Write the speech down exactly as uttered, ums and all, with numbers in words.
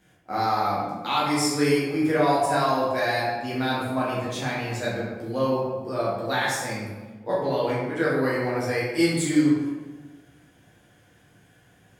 Um, obviously, we could all tell that the amount of money the Chinese have been blow, uh, blasting, or blowing, whichever way you want to say, into